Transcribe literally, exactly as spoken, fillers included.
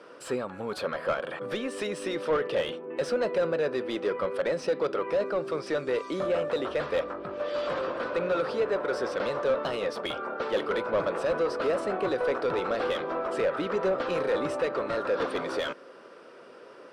sea mucho mejor. V C C cuatro K es una cámara de videoconferencia cuatro K con función de I A inteligente, tecnología de procesamiento I S P y algoritmos avanzados que hacen que el efecto de imagen sea vívido y realista con alta definición.